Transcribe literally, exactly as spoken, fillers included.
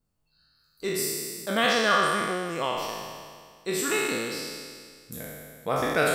It's, imagine that was the only option. It's ridiculous. Yeah. Well, I think that's